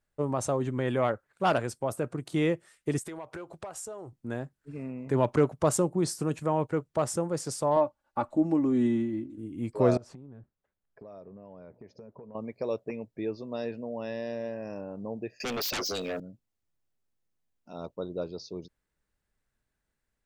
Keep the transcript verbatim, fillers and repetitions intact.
uma saúde melhor? Claro, a resposta é porque eles têm uma preocupação, né? Uhum. Tem uma preocupação com isso. Se tu não tiver uma preocupação, vai ser só acúmulo e, e, e claro. Coisa assim, né? Claro, não. É. A questão econômica ela tem um peso, mas não é, não define sozinha, né? A qualidade da saúde.